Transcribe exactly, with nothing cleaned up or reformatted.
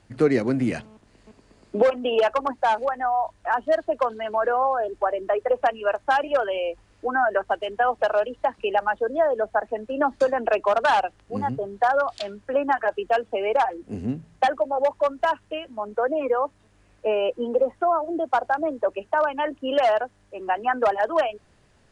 Victoria, buen día. Buen día, ¿cómo estás? Bueno, ayer se conmemoró el cuarenta y tres aniversario de uno de los atentados terroristas que la mayoría de los argentinos suelen recordar, un uh-huh. atentado en plena capital federal. Uh-huh. Tal como vos contaste, Montoneros eh, ingresó a un departamento que estaba en alquiler, engañando a la dueña,